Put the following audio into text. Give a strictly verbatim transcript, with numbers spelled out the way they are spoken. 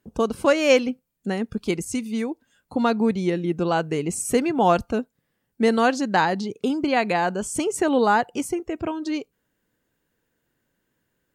todo foi ele, né? Porque ele se viu com uma guria ali do lado dele, semi-morta, menor de idade, embriagada, sem celular e sem ter pra onde ir.